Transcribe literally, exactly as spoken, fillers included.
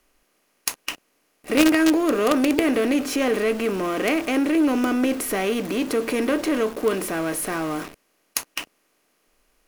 Ring anguro midendo ni chielre gi more en ring'o mamit saidi to kendo tero kuon sawasawa.